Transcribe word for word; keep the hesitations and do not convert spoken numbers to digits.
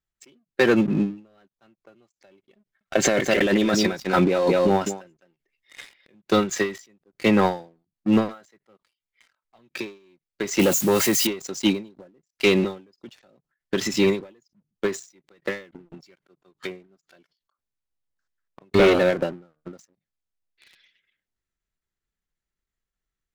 sí, pero no da tanta nostalgia al saber que la animación ha cambiado como bastante. Entonces siento que no, no hace toque. Aunque, pues si las voces y eso siguen iguales, que no lo he escuchado, pero si siguen iguales, pues sí puede traer un cierto toque nostálgico. Aunque la Claro. verdad no, no lo sé.